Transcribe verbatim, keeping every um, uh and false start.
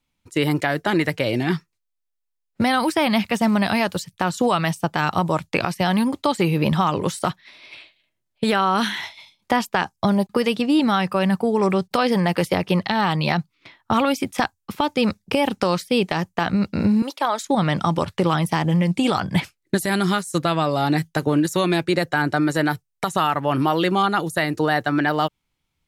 siihen käytetään niitä keinoja. Meillä on usein ehkä semmoinen ajatus, että täällä Suomessa tämä aborttiasia on niin tosi hyvin hallussa. Ja tästä on nyt kuitenkin viime aikoina kuulunut toisen näköisiäkin ääniä. Haluaisit sä, Fatim, kertoa siitä, että mikä on Suomen aborttilainsäädännön tilanne? No sehän on hassu tavallaan, että kun Suomea pidetään tämmöisenä tasa-arvon mallimaana, usein tulee tämmöinen